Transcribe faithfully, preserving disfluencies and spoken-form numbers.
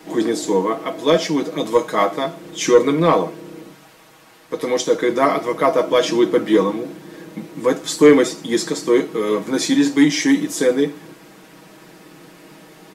Кузнецова оплачивают адвоката черным налом. Потому что когда адвоката оплачивают по белому, в стоимость иска вносились бы еще и цены